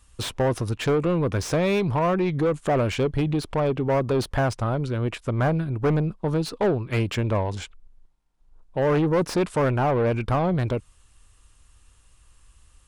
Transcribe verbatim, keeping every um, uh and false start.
The sports of the children, with the same hearty good fellowship he displayed toward those pastimes in which the men and women of his own age indulged. Or he would sit for an hour at a time and